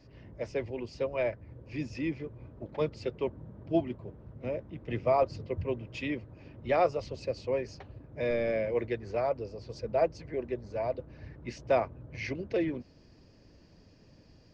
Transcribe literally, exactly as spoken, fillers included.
essa evolução é visível, o quanto o setor público, né, e privado, o setor produtivo e as associações é, organizadas, a sociedade civil organizada está junta e unida